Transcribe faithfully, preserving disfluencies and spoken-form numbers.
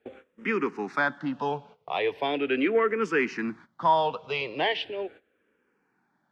Beautiful fat people, I have founded a new organization called the National